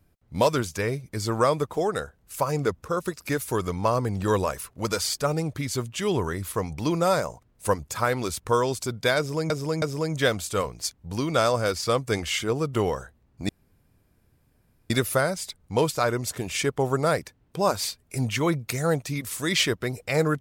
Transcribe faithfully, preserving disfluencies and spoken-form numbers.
Mother's Day is around the corner. Find the perfect gift for the mom in your life with a stunning piece of jewelry from Blue Nile. From timeless pearls to dazzling, dazzling, dazzling gemstones, Blue Nile has something she'll adore. Need it fast? Most items can ship overnight. Plus, enjoy guaranteed free shipping and return.